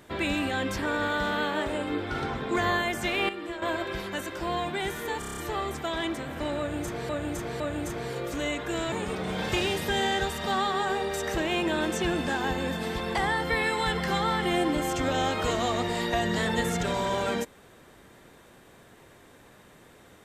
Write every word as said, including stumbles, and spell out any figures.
Beyond time, rising up as a chorus of souls find a voice, voice, voice, flickering. These little sparks cling on to life. Everyone caught in the struggle, and then the storm.